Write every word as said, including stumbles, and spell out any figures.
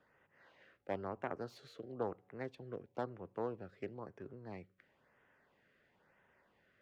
Và nó tạo ra sự xung đột ngay trong nội tâm của tôi và khiến mọi thứ ngày